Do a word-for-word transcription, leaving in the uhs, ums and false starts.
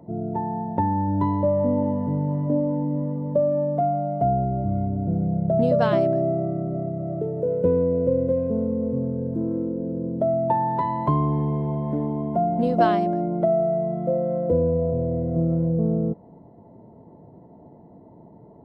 New vibe. New vibe.